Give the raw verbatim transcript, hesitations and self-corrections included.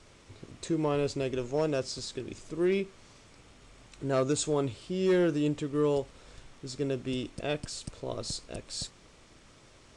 two minus negative one, that's just going to be three. Now this one here, the integral is going to be x plus x